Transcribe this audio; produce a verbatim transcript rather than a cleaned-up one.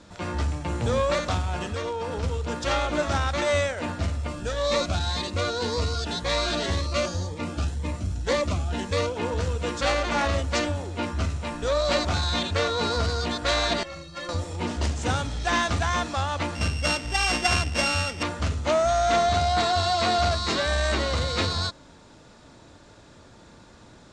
Nobody knows the trouble I bear. Nobody knows, nobody knows. Nobody knows the trouble I've been through. Nobody knows, nobody knows. Sometimes I'm up, sometimes I'm down. Oh, Jenny.